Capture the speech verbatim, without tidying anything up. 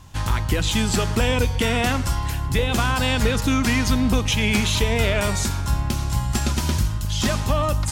I guess she's up late again, divining mysteries and books she shares. She'll put